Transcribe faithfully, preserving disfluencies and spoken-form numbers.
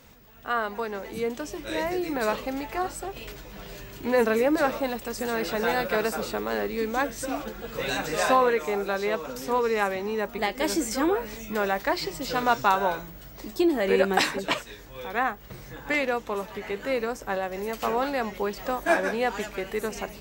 Ah, bueno, y entonces de ahí me bajé en mi casa. En realidad me bajé en la estación Avellaneda, que ahora se llama Darío y Maxi, sobre, que en realidad sobre Avenida Piquetero. ¿La calle se llama? No, la calle se llama Pavón. ¿Y quién es Darío Pero, y Maxi? Pará. Pero por los piqueteros, a la Avenida Pavón le han puesto Avenida Piqueteros Sargento.